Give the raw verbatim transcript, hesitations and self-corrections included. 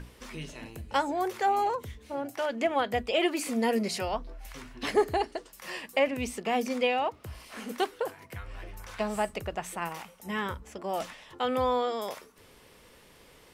あ、本当本当。でもだってエルビスになるんでしょエルビス外人だよ頑張ってくださいなあ。すごいあの